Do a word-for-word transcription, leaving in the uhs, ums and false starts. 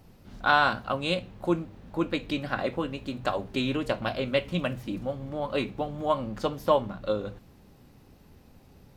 อ่าเอางี้คุณคุณไปกินหาไอ้พวกนี้กินเก่ากีรู้จักไหมไอ้เม็ดที่มันสีม่วงม่วงเอ้ยม่วงม่วงส้มส้มอ่ะเออ